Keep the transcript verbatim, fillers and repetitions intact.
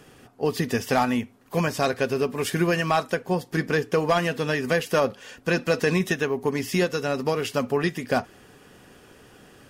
Од сите страни. Комесарката за проширување Марта Кос при представувањето на извештајот пред пратениците во Комисијата за надворешна политика